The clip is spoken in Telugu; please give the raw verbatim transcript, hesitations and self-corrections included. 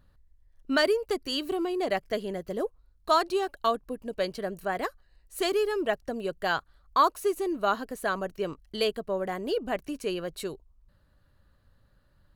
మరింత తీవ్రమైన రక్తహీనతలో, కార్డియాక్ అవుట్పుట్ను పెంచడం ద్వారా శరీరం రక్తం యొక్క ఆక్సిజన్ వాహక సామర్థ్యం లేకపోవడాన్ని భర్తీ చేయవచ్చు.